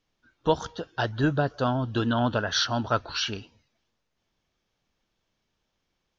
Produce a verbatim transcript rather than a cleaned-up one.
Porte à deux battants donnant dans la chambre à coucher.